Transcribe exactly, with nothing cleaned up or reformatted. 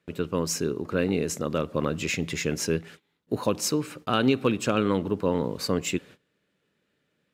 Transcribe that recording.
Komitet Pomocy Ukrainie jest nadal ponad dziesięć tysięcy uchodźców, a niepoliczalną grupą są ci,